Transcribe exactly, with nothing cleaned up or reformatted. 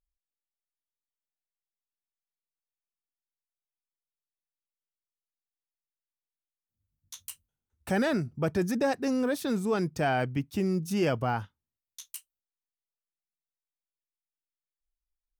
Canan ba ta ji daɗin rashin zuwanta bikin jiya ba.